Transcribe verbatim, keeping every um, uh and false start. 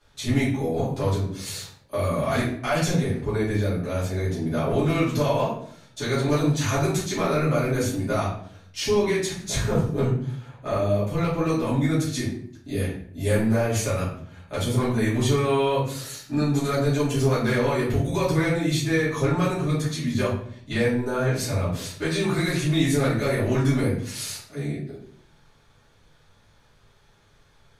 재밌고 더 좀 어, 알, 알차게 보내야 되지 않을까 생각이 듭니다. 오늘부터 저희가 정말 좀 작은 특집 하나를 마련했습니다. 추억의 책장을 어, 펄럭펄럭 넘기는 특집. 예, 옛날 사람. 아, 죄송합니다. 예, 모셔는 분들한테는 좀 죄송한데요. 예, 복구가 돌아가는 이 시대에 걸맞는 그런 특집이죠. 옛날 사람. 왠지 좀 그러니까 기분이 이상하니까, 예, 올드맨. 아니,